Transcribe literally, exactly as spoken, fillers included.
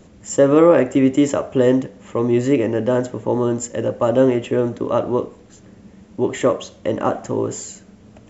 several activities are planned from music and a dance performance at the Padang Atrium to artworks workshops and art tours